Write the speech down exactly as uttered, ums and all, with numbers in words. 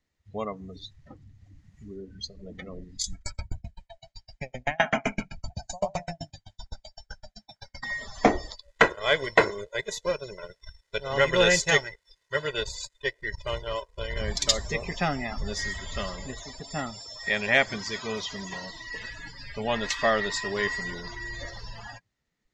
One of them is weird or something. I know. I would do it. I guess well, it doesn't matter. But well, remember this stick. Remember this stick your tongue out thing I talked about. Stick your tongue out. And this is the tongue. This is the tongue. And it happens. It goes from the, the one that's farthest away from you.